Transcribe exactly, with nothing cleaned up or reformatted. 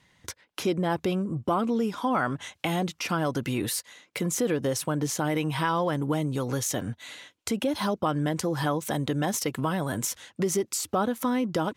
kidnapping, bodily harm, and child abuse. Consider this when deciding how and when you'll listen. To get help on mental health and domestic violence, visit spotify dot